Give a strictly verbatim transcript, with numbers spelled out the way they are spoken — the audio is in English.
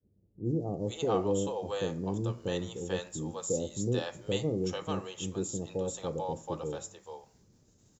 We are also, we are also aware of the many fans overseas that have made travel arrangements into Singapore for the festival.